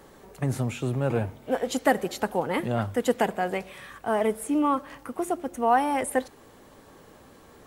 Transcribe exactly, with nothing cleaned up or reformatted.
In sem še zmeraj. Četrtič, tako, ne? Ja. To je četrta zdaj. Recimo, kako so pa tvoje srčne...